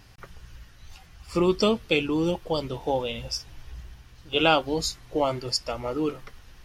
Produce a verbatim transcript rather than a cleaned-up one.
Fruto peludo cuando jóvenes, glabros cuando está maduro.